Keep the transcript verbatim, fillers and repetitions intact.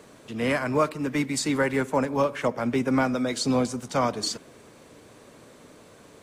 Engineer and work in the B B C radiophonic workshop and be the man that makes the noise of the TARDIS.